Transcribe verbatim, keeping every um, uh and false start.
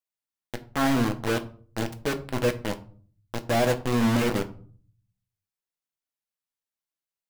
Time with and quick conviction, is that of being native.